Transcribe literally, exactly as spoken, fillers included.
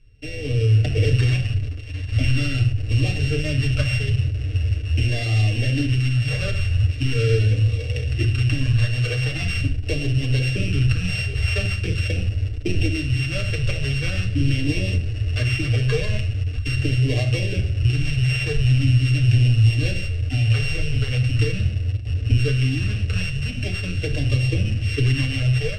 Et donc, on a largement dépassé l'année deux mille dix-neuf, qui est plutôt une année de référence, en augmentation de plus seize pour cent. Et deux mille dix-neuf étant déjà une année assez record, puisque je vous rappelle, deux mille dix-sept, deux mille dix-huit, deux mille dix-neuf, en région Nouvelle-Aquitaine, nous avions eu plus de dix pour cent de fréquentation sur une année entière.